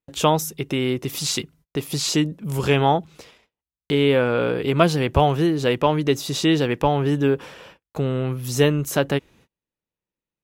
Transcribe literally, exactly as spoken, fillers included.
chance et t'es, t'es fiché. T'es fiché vraiment. Et, euh, et moi, j'avais pas envie. J'avais pas envie d'être fiché. J'avais pas envie de, qu'on vienne s'attaquer.